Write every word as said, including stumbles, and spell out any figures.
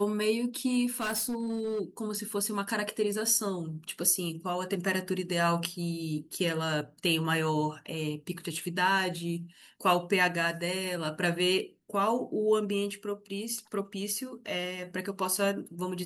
Eu meio que faço como se fosse uma caracterização, tipo assim, qual a temperatura ideal que, que ela tem o maior é, pico de atividade, qual o pH dela, para ver qual o ambiente propício, propício é para que eu possa, vamos